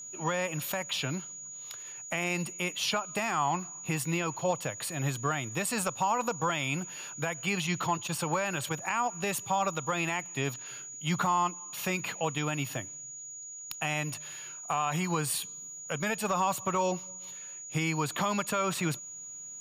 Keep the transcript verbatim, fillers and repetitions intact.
rare infection, and it shut down his neocortex in his brain. This is the part of the brain that gives you conscious awareness. Without this part of the brain active, you can't think or do anything. And uh, he was admitted to the hospital. He was comatose. He was